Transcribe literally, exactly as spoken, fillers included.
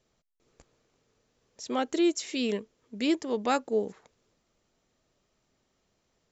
смотреть фильм битва богов